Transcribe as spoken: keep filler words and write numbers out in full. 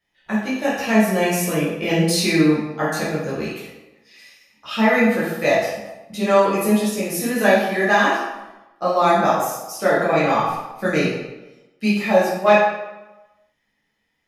I think that ties nicely into our tip of the week. Hiring for fit. Do you know, it's interesting. As soon as I hear that, alarm bells start going off for me. Because what